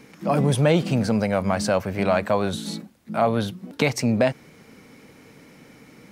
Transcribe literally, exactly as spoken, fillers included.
I was making something of myself, if you like. I was, I was getting better.